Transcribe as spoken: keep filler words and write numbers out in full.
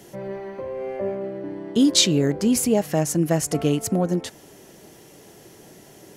Each year, D C F S investigates more than